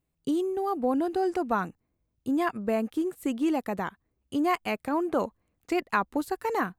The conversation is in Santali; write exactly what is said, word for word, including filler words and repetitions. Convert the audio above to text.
ᱤᱧ ᱱᱚᱶᱟ ᱵᱚᱱᱚᱫᱚᱞ ᱫᱚ ᱵᱟᱝ ! ᱤᱧᱟᱹᱜ ᱵᱮᱝᱠᱤᱧ ᱥᱤᱜᱤᱞ ᱟᱠᱟᱫᱟ ᱾ ᱤᱧᱟᱹᱜ ᱮᱠᱟᱣᱩᱱᱴ ᱫᱚ ᱪᱮᱫ ᱟᱯᱳᱥ ᱟᱠᱟᱱᱟ ?